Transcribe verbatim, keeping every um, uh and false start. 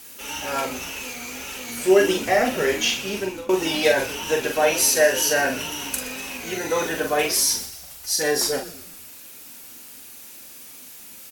Um, for the amperage, even though the uh, the device says, um, even though the device says. Uh,